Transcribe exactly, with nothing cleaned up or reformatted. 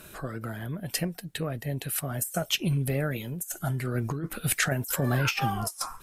program attempted to identify such invariants under a group of transformations.